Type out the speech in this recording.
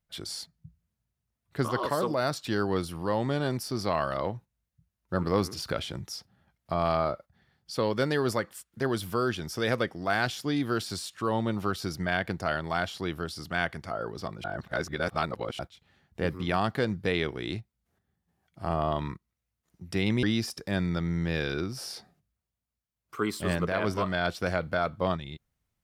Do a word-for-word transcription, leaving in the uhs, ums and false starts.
matches. Because oh, the card so... last year was Roman and Cesaro. Remember mm-hmm. those discussions? Uh, so then there was like there was versions. So they had like Lashley versus Strowman versus McIntyre, and Lashley versus McIntyre was on the time. Guys, get that on the bush. They had mm-hmm. Bianca and Bayley, um, Damian Priest and The Miz. Priest was and the that Bad was Bunny. The match that had Bad Bunny.